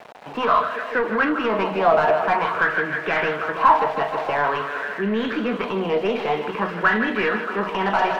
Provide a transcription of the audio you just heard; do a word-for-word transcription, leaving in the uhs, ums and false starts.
deal. So it wouldn't be a big deal about a pregnant person getting pertussis necessarily. We need to give the immunization because when we do, those antibodies